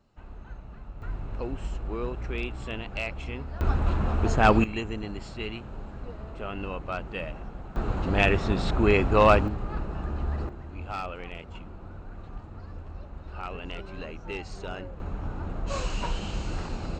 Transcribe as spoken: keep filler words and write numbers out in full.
Post-World Trade Center action. This is how we living in the city. Y'all know about that. Madison Square Garden. We hollering at you. Hollering at you like this, son.